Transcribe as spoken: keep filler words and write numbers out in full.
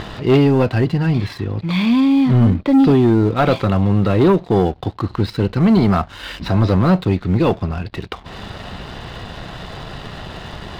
栄養が足りてないんですよ。ねえ、うん、本当に。という新たな問題をこう克服するために今、様々な取り組みが行われていると。